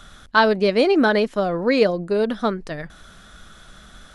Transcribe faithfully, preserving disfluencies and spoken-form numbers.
I would give any money for a real good hunter.